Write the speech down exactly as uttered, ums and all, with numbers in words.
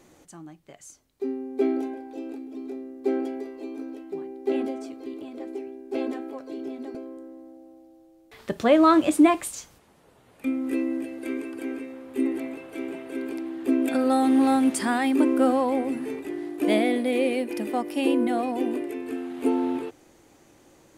Sound like this. One and a two, E and a three, and a four, E and a one. The play along is next. A long, long time ago, there lived a volcano.